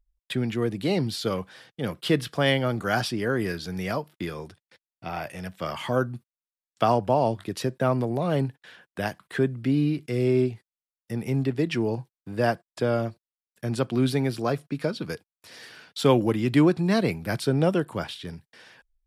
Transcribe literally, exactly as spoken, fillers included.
to enjoy the games. So, you know, kids playing on grassy areas in the outfield. Uh, and if a hard foul ball gets hit down the line, that could be a an individual that uh, ends up losing his life because of it. So what do you do with netting? That's another question.